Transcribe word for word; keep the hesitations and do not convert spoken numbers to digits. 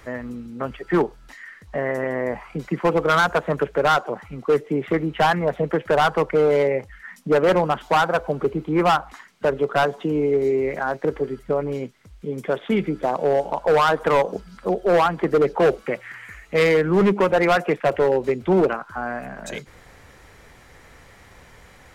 eh, non c'è più. Eh, il tifoso Granata ha sempre sperato, in questi sedici anni ha sempre sperato che, di avere una squadra competitiva per giocarci altre posizioni in classifica o, o, altro, o, o anche delle coppe. E l'unico ad arrivarci è stato Ventura. Eh, sì.